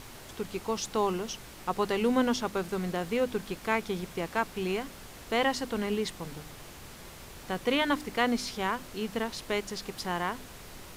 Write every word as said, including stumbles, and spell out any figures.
τουρκικός στόλος, αποτελούμενος από εβδομήντα δύο τουρκικά και αιγυπτιακά πλοία, πέρασε τον Ελίσποντο. Τα τρία ναυτικά νησιά, Ύδρα, Σπέτσες και Ψαρά,